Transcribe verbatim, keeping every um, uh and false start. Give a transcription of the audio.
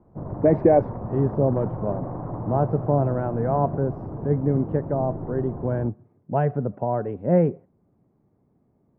Thanks, guys. He's so much fun. Lots of fun around the office. Big noon kickoff, Brady Quinn, life of the party. Hey,